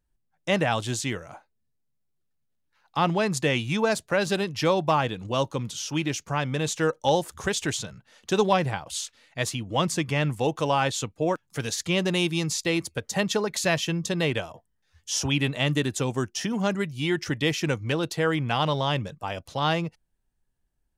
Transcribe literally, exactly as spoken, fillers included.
and Al Jazeera. On Wednesday, U S President Joe Biden welcomed Swedish Prime Minister Ulf Kristersson to the White House as he once again vocalized support for the Scandinavian states' potential accession to NATO. Sweden ended its over two hundred year tradition of military non-alignment by applying